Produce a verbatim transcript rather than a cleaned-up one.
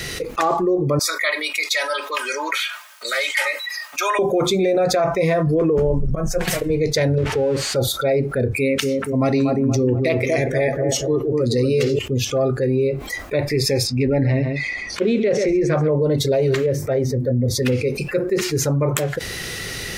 आप लोग बंसल एकेडमी के चैनल को जरूर लाइक करें। जो लोग कोचिंग लेना चाहते हैं वो लोग बंसल एकेडमी के चैनल को सब्सक्राइब करके हमारी जो टेक ऐप है उसको ऊपर जाइए, उसको इंस्टॉल करिए। प्रैक्टिस टेस्ट गिवन है, फ्री टेस्ट सीरीज हम लोगों ने चलाई हुई है सताईस सितंबर से लेकर इकतीस दिसंबर तक।